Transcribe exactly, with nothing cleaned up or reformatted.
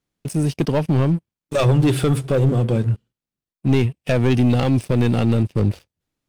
als sie sich getroffen haben? Warum die fünf bei ihm arbeiten? Nee, er will die Namen von den anderen fünf.